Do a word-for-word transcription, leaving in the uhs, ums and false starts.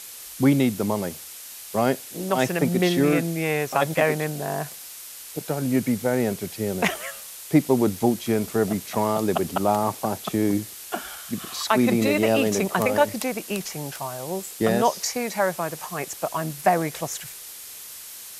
We need the money, right? Not I in a million years I'm going in there. But, darling, you'd be very entertaining. People would vote you in for every trial. They would laugh at you. I could do the eating. I think I could do the eating trials. Yes. I'm not too terrified of heights, but I'm very claustrophobic.